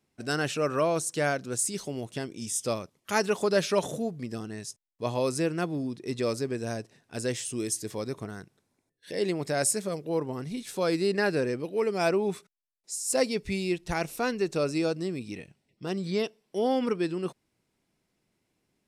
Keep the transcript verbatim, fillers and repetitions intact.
گردنش را راست کرد و سیخ و محکم ایستاد. قدر خودش را خوب می‌دانست و حاضر نبود اجازه بدهد ازش سوء استفاده کنند. خیلی متاسفم قربان، هیچ فایده‌ای نداره. به قول معروف سگ پیر ترفند تازه یاد نمیگیره. من یه عمر بدون